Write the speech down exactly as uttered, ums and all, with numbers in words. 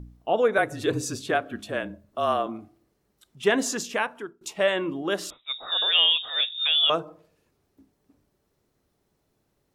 all the way back to Genesis chapter ten. Um, Genesis chapter ten lists